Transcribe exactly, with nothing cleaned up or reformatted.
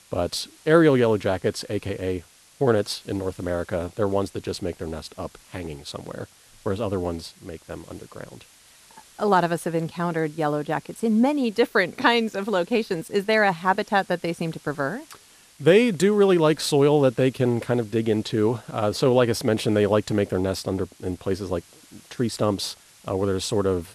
But aerial yellow jackets, aka hornets in North America, they're ones that just make their nest up hanging somewhere, whereas other ones make them underground. A lot of us have encountered yellow jackets in many different kinds of locations. Is there a habitat that they seem to prefer? They do really like soil that they can kind of dig into. Uh, so like I mentioned, they like to make their nest under in places like tree stumps uh, where there's sort of